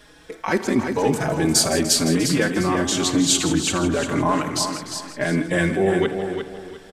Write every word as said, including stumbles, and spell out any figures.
I think both have insights, and maybe economics just needs to return to economics, and and or.